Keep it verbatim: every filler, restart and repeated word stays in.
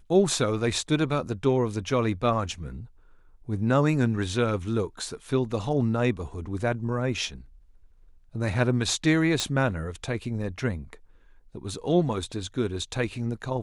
Also they stood about the door of the Jolly Bargeman, with knowing and reserved looks that filled the whole neighbourhood with admiration, and they had a mysterious manner of taking their drink that was almost as good as taking the cold.